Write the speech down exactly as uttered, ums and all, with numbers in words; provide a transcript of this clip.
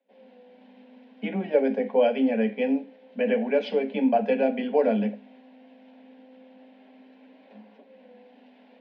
Hiru hilabeteko adinarekin bere gurasoekin batera Bilbora lek.